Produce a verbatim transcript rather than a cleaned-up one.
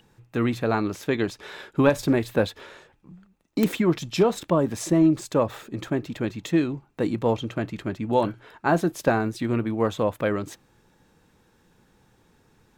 the retail analyst figures, who estimate that if you were to just buy the same stuff in twenty twenty-two that you bought in twenty twenty-one, as it stands, you're going to be worse off by around